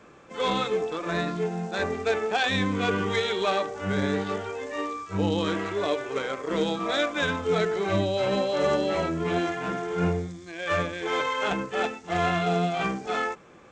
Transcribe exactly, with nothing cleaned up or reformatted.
Gone to rest, that's the time that we love best. Oh, it's lovely roaming in the gloaming.